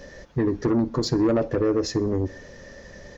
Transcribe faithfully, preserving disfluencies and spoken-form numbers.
Electrónico se dio a la tarea de hacer una